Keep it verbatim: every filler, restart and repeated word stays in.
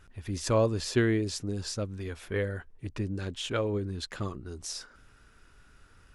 If he saw the seriousness of the affair, it did not show in his countenance.